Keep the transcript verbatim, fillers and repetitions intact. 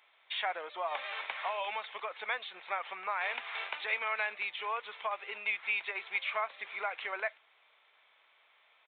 Shadow as well. Oh, almost forgot to mention tonight from nine, J-Mo and Andy George as part of In New D Js We Trust. If you like your elect...